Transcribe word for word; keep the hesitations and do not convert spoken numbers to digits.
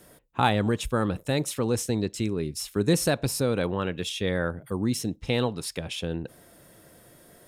Hi, I'm Rich Verma. Thanks for listening to Tea Leaves. For this episode, I wanted to share a recent panel discussion